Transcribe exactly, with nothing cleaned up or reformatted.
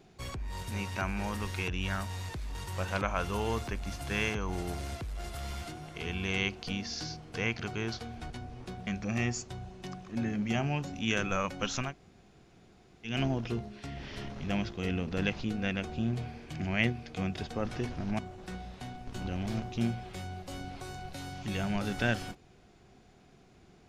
necesitamos lo que sería pasarlas a dot, txt o lxt, creo que es. Entonces le enviamos y a la persona que llega a nosotros necesitamos escogerlo. Dale aquí, dale aquí, mover, quedó en tres partes. Vamos, le damos aquí y le damos a aceptar.